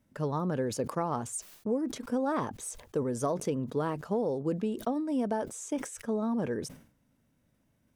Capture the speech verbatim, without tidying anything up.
kilometers across, were to collapse, the resulting black hole would be only about six kilometers.